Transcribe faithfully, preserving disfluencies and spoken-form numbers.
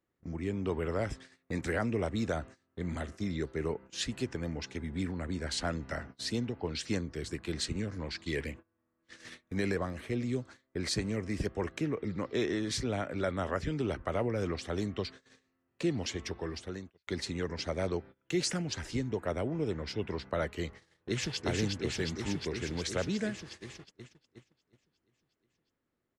muriendo, ¿verdad?, entregando la vida en martirio, pero sí que tenemos que vivir una vida santa, siendo conscientes de que el Señor nos quiere. En el Evangelio, el Señor dice, ¿por qué? Lo, no, es la, la narración de la parábola de los talentos. ¿Qué hemos hecho con los talentos que el Señor nos ha dado? ¿Qué estamos haciendo cada uno de nosotros para que esos talentos den frutos en nuestra vida?